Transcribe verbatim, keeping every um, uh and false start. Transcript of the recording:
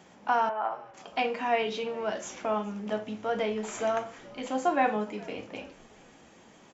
uh encouraging words from the people that you serve is also very motivating